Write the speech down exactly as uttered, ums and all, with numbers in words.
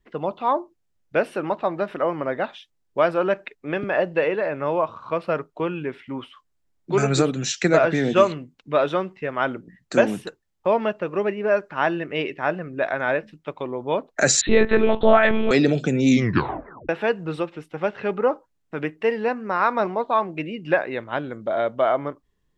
في مطعم، بس المطعم ده في الاول ما نجحش، وعايز اقول لك مما ادى الى ان هو خسر كل فلوسه، كل لا بس فلوسه. برضه مشكله بقى كبيره دي. جنط بقى جنط يا معلم. بس دود. هو من التجربة دي بقى اتعلم ايه؟ اتعلم لا انا عرفت التقلبات. اساسيات المطاعم وايه اللي ممكن ينجح. استفاد بالظبط، استفاد خبرة. فبالتالي لما عمل مطعم جديد، لا يا معلم بقى بقى من